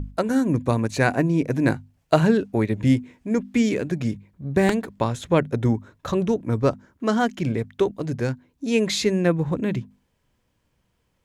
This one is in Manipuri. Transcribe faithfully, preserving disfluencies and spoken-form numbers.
ꯑꯉꯥꯡ ꯅꯨꯄꯥꯃꯆꯥ ꯑꯅꯤ ꯑꯗꯨꯅ ꯑꯍꯜ ꯑꯣꯏꯔꯕꯤ ꯅꯨꯄꯤ ꯑꯗꯨꯒꯤ ꯕꯦꯡꯛ ꯄꯥꯁꯋꯔꯗ ꯑꯗꯨ ꯈꯪꯗꯣꯛꯅꯕ ꯃꯍꯥꯛꯀꯤ ꯂꯦꯞꯇꯣꯞ ꯑꯗꯨꯗ ꯌꯦꯡꯁꯤꯟꯅꯕ ꯍꯣꯠꯅꯔꯤ꯫